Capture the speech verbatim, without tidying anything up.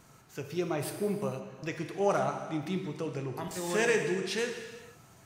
să fie mai scumpă decât ora din timpul tău de lucru. Se reduce